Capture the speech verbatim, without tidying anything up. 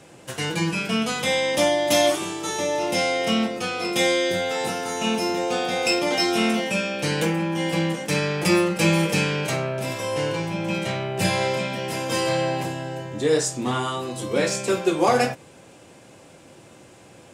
Just miles west of the water.